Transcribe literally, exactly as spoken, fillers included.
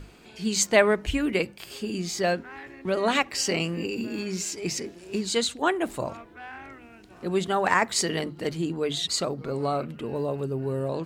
He's therapeutic. He's uh, relaxing. He's, he's he's just wonderful. It was no accident that he was so beloved all over the world.